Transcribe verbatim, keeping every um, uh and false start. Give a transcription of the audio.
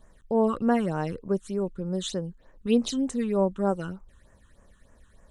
Or may I, with your permission, mention to your brother